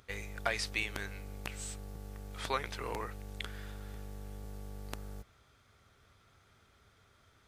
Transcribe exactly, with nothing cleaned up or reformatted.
a ice beam and f flamethrower.